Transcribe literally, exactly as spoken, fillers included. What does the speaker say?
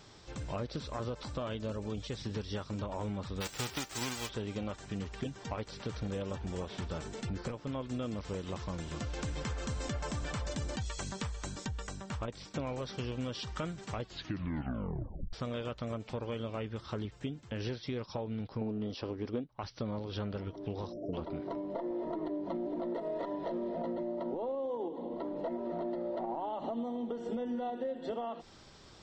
Айтыс азаттықта айлары бойынша сіздер жақында Алматыда төртеу түгел болса деген атпен өткен айтысты тыңдай алатын боласыздар. Микрофон алдында Нұрфайыр Лаханұлы. Айтыстың алғашқы жылына шыққан айтыскерлер Саңғайға атанған Торғайлы Айбек Халиф пен жыр сүйер қауымның көңілінен шығып жүрген астаналық Жандарбек Бұлғақов болатын. Ақының бісміллә деп жырақ